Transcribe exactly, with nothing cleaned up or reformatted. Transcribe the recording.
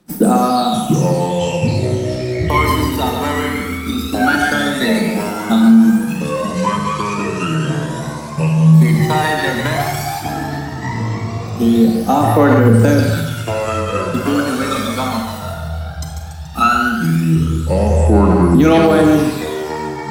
Uh, sources are very instrumentally um, decide the best. They offer their best to do the will of God. And you know when